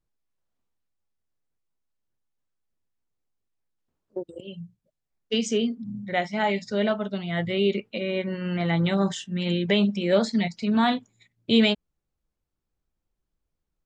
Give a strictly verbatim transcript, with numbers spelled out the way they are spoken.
Uy. Sí, sí, gracias a Dios tuve la oportunidad de ir en el año dos mil veintidós, si no estoy mal, y me